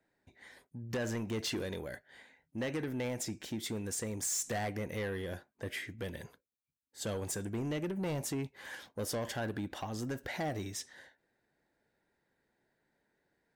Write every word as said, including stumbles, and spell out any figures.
doesn't get you anywhere. Negative Nancy keeps you in the same stagnant area that you've been in. So instead of being negative Nancy, let's all try to be positive Patties.